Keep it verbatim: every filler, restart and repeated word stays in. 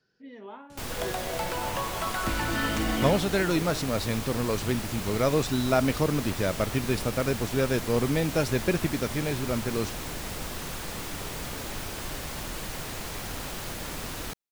Vamos a tener hoy máximas en torno a los veinticinco grados. La mejor noticia, a partir de esta tarde, posibilidad de tormentas, de precipitaciones durante los